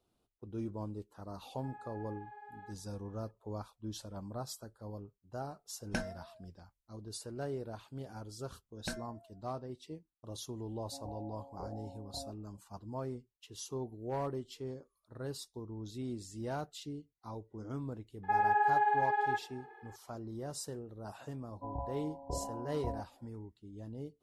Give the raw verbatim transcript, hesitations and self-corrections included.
په دوی باندې ترحم کول، د ضرورت په وخت دوی سره مرسته کول، دا صله رحمی ده. او د صله رحمی ارزښت په اسلام کې دا دی چې رسول الله صلی الله علیه وسلم فرمایي چې څوک غواړي چې رزق و روزی زیات شي او په عمر کې برکت واقع شي، نو فلیصل رحمه، دی صله رحمی وکړي، یعنی